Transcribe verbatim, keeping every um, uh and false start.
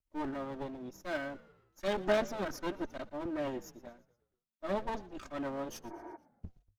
قولنامه بنویسند سر بعضی مسائل به تفاهم نرسیدند و ما باز بی خانمان شدیم.